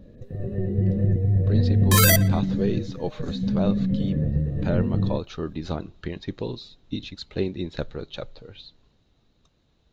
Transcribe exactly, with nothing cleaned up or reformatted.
Principles and Pathways offers twelve key permaculture design principles, each explained in separate chapters.